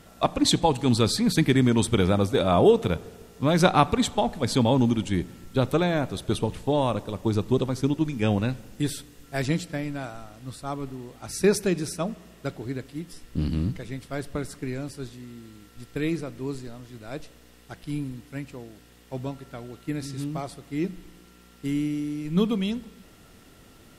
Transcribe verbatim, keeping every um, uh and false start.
A principal, digamos assim, sem querer menosprezar a outra, mas a, a principal, que vai ser o maior número de, de atletas, pessoal de fora, aquela coisa toda, vai ser no domingão, né? Isso. A gente tem na, no sábado a sexta edição da Corrida Kids, uhum. que a gente faz para as crianças de, de três a doze anos de idade, aqui em frente ao, ao Banco Itaú, aqui nesse uhum. espaço aqui. E no domingo,